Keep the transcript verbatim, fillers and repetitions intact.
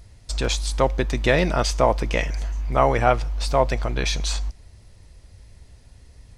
Just stop it again and start again. Now we have starting conditions.